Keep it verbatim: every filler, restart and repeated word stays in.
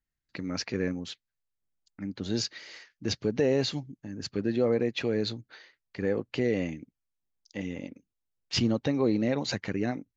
¿Qué más queremos? Entonces, después de eso, eh, después de yo haber hecho eso, creo que eh, si no tengo dinero, sacaría